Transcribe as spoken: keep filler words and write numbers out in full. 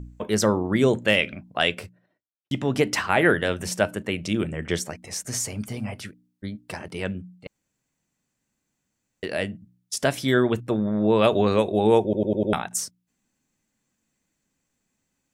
is a real thing. Like, people get tired of the stuff that they do, and they're just like, this is the same thing I do every goddamn day. I, stuff here with the knots.